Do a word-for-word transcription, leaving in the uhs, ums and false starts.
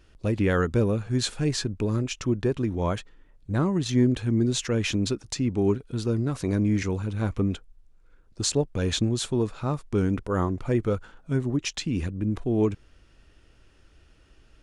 Lady Arabella, whose face had blanched to a deadly white, now resumed her ministrations at the tea-board as though nothing unusual had happened. The slop-basin was full of half-burned brown paper over which tea had been poured.